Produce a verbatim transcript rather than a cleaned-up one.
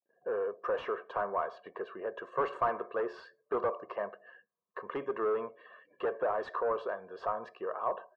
uh, pressure time-wise, because we had to first find the place, build up the camp, complete the drilling, get the ice cores and the science gear out,